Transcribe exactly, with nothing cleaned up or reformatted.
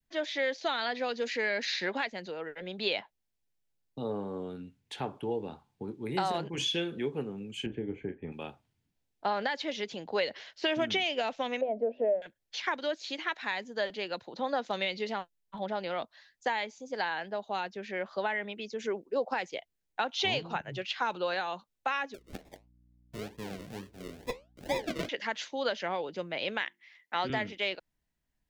就是算完了之后就是十块钱左右人民币。嗯，差不多吧，我我印象哦不深，有可能是这个水平吧。哦，那确实挺贵的。所以说嗯这个方便面就是差不多其他牌子的这个普通的方便面，就像红烧牛肉，在新西兰的话就是合完人民币就是五六块钱，然后这一款呢哦，就差不多要八九。嗯嗯嗯嗯是它出的时候我就没买，然后但是嗯这个